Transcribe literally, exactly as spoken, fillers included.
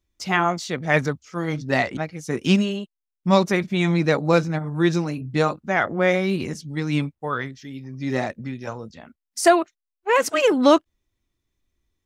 township has approved that. Like I said, any multifamily that wasn't originally built that way, it's really important for you to do that due diligence. So as we look